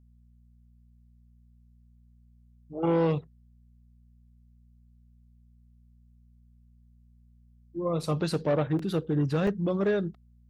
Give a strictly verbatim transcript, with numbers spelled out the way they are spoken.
Wah, wah, sampai separah itu sampai dijahit Bang Rian.